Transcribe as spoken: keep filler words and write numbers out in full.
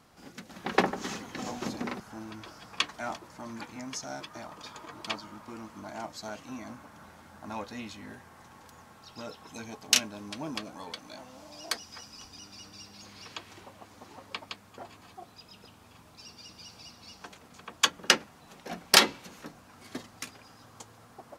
From out from the inside out, because if you put them from the outside in, I know it's easier, but they hit the window and the window won't roll it down.